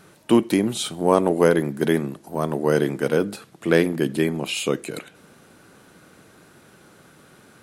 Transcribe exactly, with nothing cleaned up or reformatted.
Two teams, one wearing green, one wearing red, playing a game of soccer.